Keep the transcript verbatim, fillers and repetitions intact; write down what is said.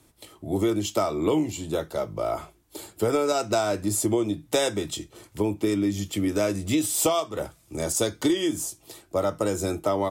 O governo está longe de acabar. Fernando Haddad e Simone Tebet vão ter legitimidade de sobra nessa crise para apresentar uma